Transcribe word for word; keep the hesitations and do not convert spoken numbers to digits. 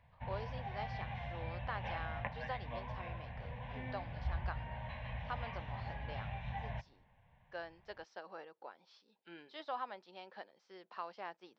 我也是一直在想说，大家就是在里面参与每个运动的香港人，他们怎么衡量自己跟这个社会的关系？嗯，就是说他们今天可能是抛下自己